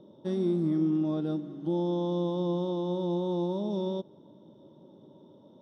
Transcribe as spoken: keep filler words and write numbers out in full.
عليهم ولا الضالين.